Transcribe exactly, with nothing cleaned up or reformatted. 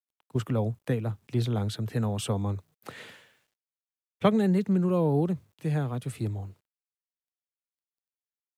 gudskelov daler lige så langsomt hen over sommeren. Klokken er nitten minutter over otte. Det her er Radio fire Morgen.